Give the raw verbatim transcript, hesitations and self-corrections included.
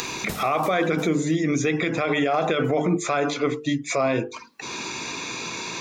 Arbeitete sie im Sekretariat der Wochenzeitschrift Die Zeit.